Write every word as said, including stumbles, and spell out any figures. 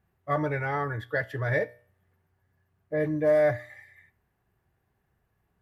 umming and ahhing and scratching my head. And uh,